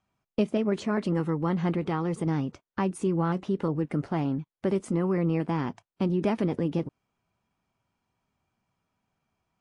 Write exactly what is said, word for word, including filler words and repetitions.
If they were charging over one hundred dollars a night, I'd see why people would complain, but it's nowhere near that, and you definitely get